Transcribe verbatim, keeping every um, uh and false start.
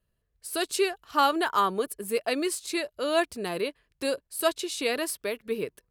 سۄ چھِ ہاونہٕ آمٕژ زِ أمِس چھِ ٲٹھ نَرِ تہٕ سۄ چھِ شیرَس پٮ۪ٹھ بِہتھ۔